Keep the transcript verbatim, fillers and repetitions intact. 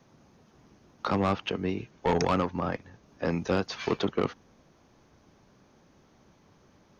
Come after me or one of mine, and that photograph